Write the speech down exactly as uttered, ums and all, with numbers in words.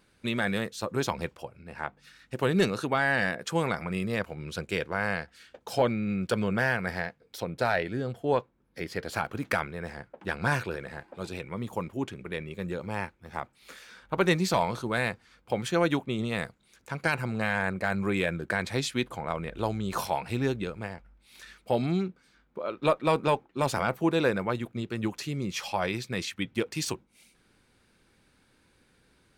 นี่มาด้วยด้วยสองเหตุผลนะครับเหตุผลที่หนึ่งก็คือว่าช่วงหลังมานี้เนี่ยผมสังเกตว่าคนจำนวนมากนะฮะสนใจเรื่องพวกไอ้เศรษฐศาสตร์พฤติกรรมเนี่ยนะฮะอย่างมากเลยนะฮะเราจะเห็นว่ามีคนพูดถึงประเด็นนี้กันเยอะมากนะครับแล้วประเด็นที่สองก็คือว่าผมเชื่อว่ายุคนี้เนี่ยทั้งการทำงานการเรียนหรือการใช้ชีวิตของเราเนี่ยเรามีของให้เลือกเยอะมากผมเราเราเราเราสามารถพูดได้เลยนะว่ายุคนี้เป็นยุคที่มี choice ในชีวิตเยอะที่สุด